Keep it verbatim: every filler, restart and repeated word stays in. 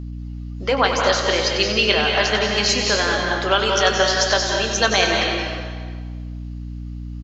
Deu anys després d'immigrar, esdevingué ciutadà naturalitzat dels Estats Units d'Amèrica.